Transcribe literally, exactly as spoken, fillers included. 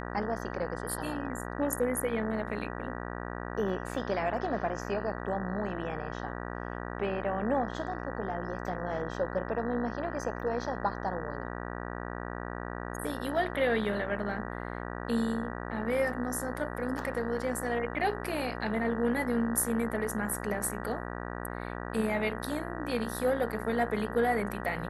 Algo así creo que se llama. Sí, justo así se llama la película. Eh, sí, que la verdad que me pareció que actuó muy bien ella. Pero no, yo tampoco la vi esta nueva del Joker, pero me imagino que si actúa ella va a estar buena. Sí, igual creo yo, la verdad. Y, a ver, no sé, otra pregunta que te podría hacer. A ver, creo que, a ver, alguna de un cine tal vez más clásico. Eh, a ver, ¿quién dirigió lo que fue la película del Titanic?